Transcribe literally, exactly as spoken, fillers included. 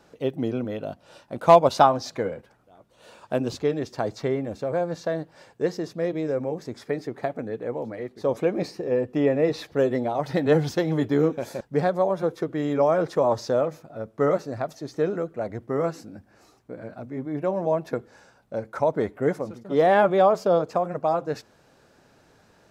eight millimeter, and copper sounds good. And the skin is titanium. So I was saying, this is maybe the most expensive cabinet ever made. So Flemming's uh, D N A is spreading out in everything we do. We have also to be loyal to ourselves. A person has to still look like a person. Uh, we, we don't want to uh, copy Griffon. Yeah, we're also talking about this.